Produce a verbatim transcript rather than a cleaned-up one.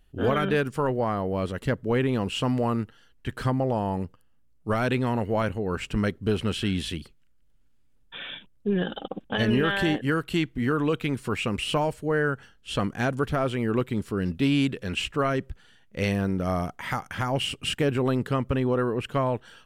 Mm-hmm. What I did for a while was I kept waiting on someone to come along riding on a white horse to make business easy. No, I'm and you're not. keep you're keep you're looking for some software, some advertising. You're looking for Indeed and Stripe and uh, house scheduling company, whatever it was called.